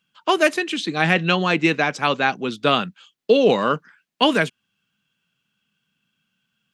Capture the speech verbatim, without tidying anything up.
Oh, that's interesting. I had no idea that's how that was done. Or, oh, that's